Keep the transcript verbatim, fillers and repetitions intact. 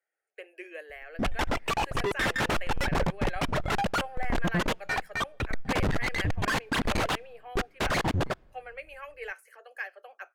เป็นเดือนแล้วแล้วก็คือฉันจ่ายเงินเต็มไปแล้วด้วยแล้วโรงแรมอะไรปกติเขาต้องอัปเกรดให้ไหมพอมันมีพอมันไม่มีห้องที่แบบพอมันไม่มีห้องดีลักซ์ที่เขาต้องการเขาต้องอัป